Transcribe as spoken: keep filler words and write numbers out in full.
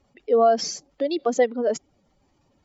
it was twenty percent because I